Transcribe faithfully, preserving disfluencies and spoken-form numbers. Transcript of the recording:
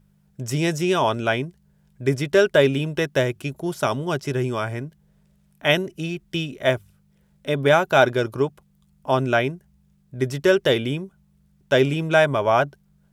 जीअं-जीअं online, digital तइलीम ते तहक़ीक़ूं साम्हूं अची रहियूं आहिनि, एन ई टी एफ ऐं ॿिया कारगर ग्रुप ऑनलाइन, डिजिटल तइलीम, तइलीम लाइ मवाद